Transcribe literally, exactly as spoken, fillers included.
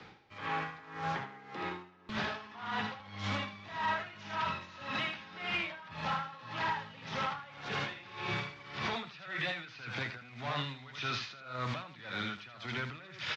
Davis had picked one which is uh, bound to get into the chance, we do believe.